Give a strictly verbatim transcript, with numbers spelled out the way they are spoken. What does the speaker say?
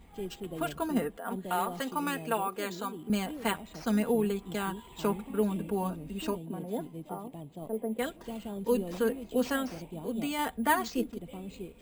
Först kommer huden. Ja, sen kommer ett lager som, med fett som är olika tjockt beroende på hur tjock man är. Ja, helt enkelt. Och, så, och, sen, och det, där sitter